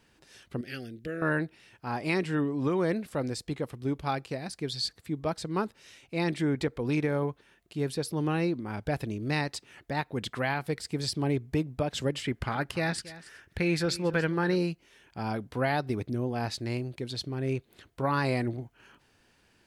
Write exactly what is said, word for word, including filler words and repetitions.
from Alan Byrne. Uh, Andrew Lewin from the Speak Up for Blue podcast gives us a few bucks a month. Andrew DiPolito gives us a little money. Uh, Bethany Met, Backwoods Graphics gives us money. Big Bucks Registry Podcast, Podcast. pays us pays a little bit of money. Uh, Bradley with no last name gives us money. Brian